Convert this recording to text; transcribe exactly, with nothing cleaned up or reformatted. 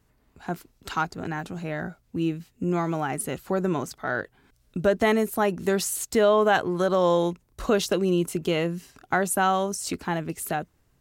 have talked about natural hair. We've normalized it for the most part. But then it's like there's still that little push that we need to give ourselves to kind of accept